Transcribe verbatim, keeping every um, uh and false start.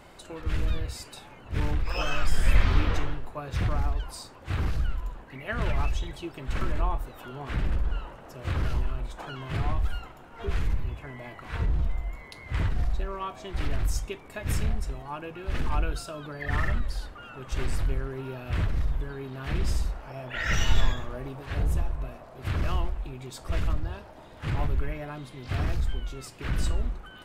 Order list, world quest, legion quest routes. And arrow options, you can turn it off if you want. So right now I just turn that off, and you turn it back on. General options, you got skip cutscenes, it'll auto do it. Auto sell gray items, which is very, uh, very nice. I have an add-on already that does that, but if you don't, you just click on that. All the gray items in your bags will just get sold.